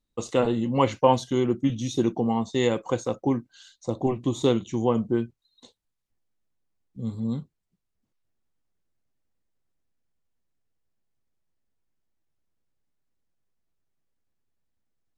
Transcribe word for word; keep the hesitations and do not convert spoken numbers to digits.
Parce que moi, je pense que le plus dur, c'est de commencer et après, ça coule, ça coule tout seul, tu vois un peu. Mhm.